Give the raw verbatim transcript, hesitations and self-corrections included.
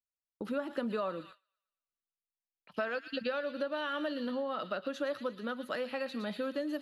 وفي واحد كان بيعرج. فالراجل اللي بيعرج ده بقى عمل إن هو بقى كل شوية يخبط دماغه في أي حاجة عشان مناخيره تنزف.